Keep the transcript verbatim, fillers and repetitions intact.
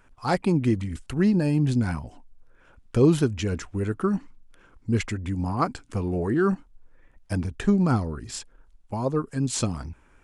I can give you three names now, those of Judge Whittaker, Mister Dumont, the lawyer, and the two Mowrys, father and son.